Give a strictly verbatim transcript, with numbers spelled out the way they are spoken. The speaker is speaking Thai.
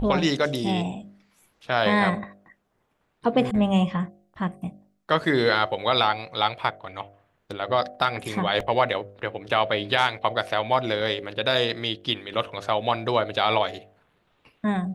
โคลี่ก็ดีใช่ใช่อ่ครับาเอาไปอืมทำยังไงคะผักเนี่ยก็คืออ่าผมก็ล้างล้างผักก่อนเนาะเสร็จแล้วก็ตั้งทิ้งไว้เพค่ะราะว่าเดี๋ยวเดี๋ยวผมจะเอาไปย่างพร้อมกับแซลมอนเลยมันจะได้มีกลิ่นมีรสของแซลมอนด้วยมันจะอร่อยอ่า